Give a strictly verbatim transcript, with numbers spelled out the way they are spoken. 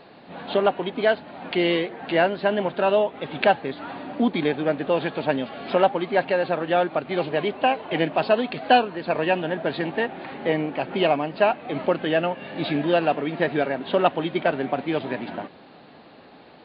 Son las políticas que, que han, se han demostrado eficaces, útiles durante todos estos años. Son las políticas que ha desarrollado el Partido Socialista en el pasado y que está desarrollando en el presente en Castilla-La Mancha, en Puerto Llano y sin duda en la provincia de Ciudad Real. Son las políticas del Partido Socialista.